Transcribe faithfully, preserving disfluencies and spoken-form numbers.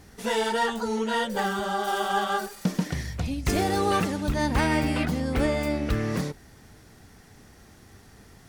Better una na. He didn't want it with that how you do it.